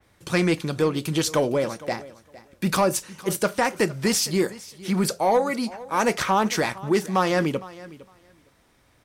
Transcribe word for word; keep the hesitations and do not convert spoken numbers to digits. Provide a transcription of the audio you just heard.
playmaking ability can just go away like that. Because it's the fact that this year, he was already on a contract with Miami to